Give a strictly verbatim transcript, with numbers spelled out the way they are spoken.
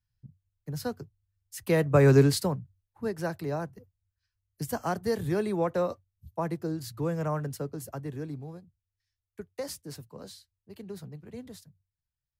in a circle, scared by your little stone. Who exactly are they? Is there, are there really water particles going around in circles? Are they really moving? To test this, of course, we can do something pretty interesting.